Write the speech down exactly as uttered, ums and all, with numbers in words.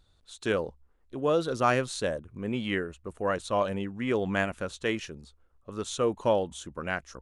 Still, it was, as I have said, many years before I saw any real manifestations of the so-called supernatural.